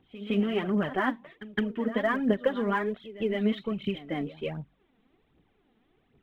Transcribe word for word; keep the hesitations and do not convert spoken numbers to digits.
Si no hi ha novetat, en portaran de casolans i de més consistència.